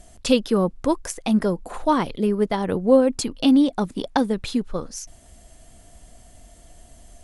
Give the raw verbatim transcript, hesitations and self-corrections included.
Take your books and go quietly without a word to any of the other pupils.